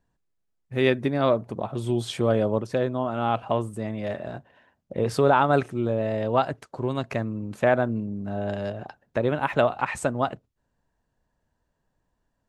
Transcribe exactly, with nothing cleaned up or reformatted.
هي الدنيا بتبقى حظوظ شوية برضه، يعني نوع من أنواع الحظ يعني. آه، آه، سوق العمل ل- وقت كورونا كان فعلا آه، تقريبا أحلى أحسن وقت.